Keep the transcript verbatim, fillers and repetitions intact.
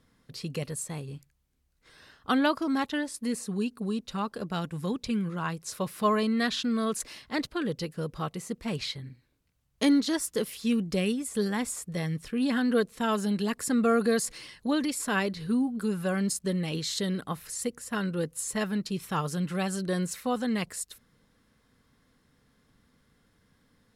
But he get a say. On local matters this week we talk about voting rights for foreign nationals and political participation. In just a few days, less than three hundred thousand Luxembourgers will decide who governs the nation of six hundred seventy thousand residents for the next